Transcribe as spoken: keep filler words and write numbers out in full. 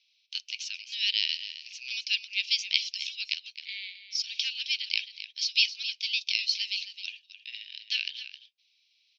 Att liksom, nu är det liksom amatörmotografi som är efterfrågad. Så då kallar vi det det. Men så vet man att det är lika usla villkor äh, där.